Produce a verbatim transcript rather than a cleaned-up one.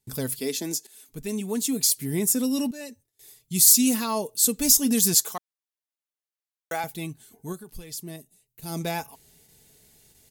clarifications. But then you, once you experience it a little bit, you see how, so basically there's this car crafting, worker placement, combat,